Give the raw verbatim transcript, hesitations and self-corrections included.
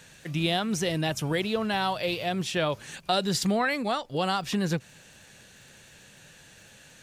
D Ms, and that's Radio Now A M show. Uh, this morning, well, one option is a